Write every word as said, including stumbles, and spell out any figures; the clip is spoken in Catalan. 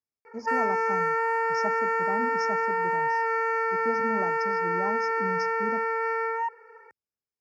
És l'elefant, que s'ha fet gran i s'ha fet gras, i té esmolatges ullals i inspira